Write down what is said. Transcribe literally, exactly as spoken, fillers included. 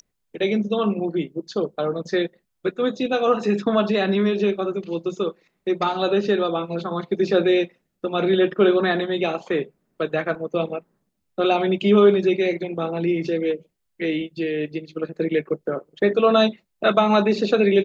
এটা কিন্তু তোমার মুভি, বুঝছো? কারণ হচ্ছে তুমি চিন্তা করো যে তোমার যে অ্যানিমের যে কথা তুমি বলতেছো, এই বাংলাদেশের বা বাংলা সংস্কৃতির সাথে তোমার রিলেট করে কোনো অ্যানিমে কি আছে বা দেখার মতো আমার? তাহলে আমি নি- কিভাবে নিজেকে একজন বাঙালি হিসেবে এই যে জিনিসগুলোর সাথে রিলেট করতে পারবো? সেই তুলনায় আহ, বাংলাদেশের সাথে রিলেট